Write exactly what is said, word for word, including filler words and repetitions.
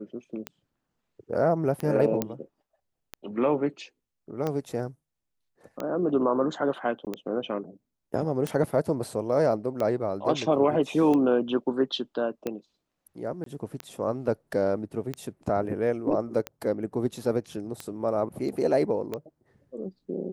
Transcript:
مش نص نص. يا عم لا، فيها لعيبة والله. آه بلاوفيتش. فلاوفيتش يا عم. آه يا عم دول ما عملوش حاجة في حياتهم، ما سمعناش عنهم. يا عم ما عملوش حاجة في حياتهم، بس والله عندهم لعيبة. عندهم أشهر واحد متروفيتش. فيهم جوكوفيتش بتاع التنس. يا عم جوكوفيتش، وعندك آه، متروفيتش بتاع الهلال، وعندك آه، ميليكوفيتش سافيتش نص الملعب، في في لعيبة والله. بس